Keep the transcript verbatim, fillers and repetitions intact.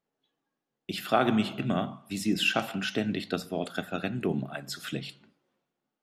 Ich frage mich immer, wie Sie es schaffen, ständig das Wort Referendum einzuflechten.